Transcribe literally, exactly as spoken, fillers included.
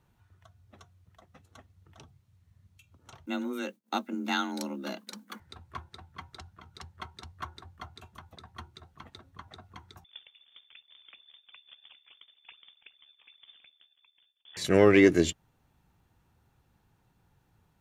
Now move it up and down a little bit. In order to get this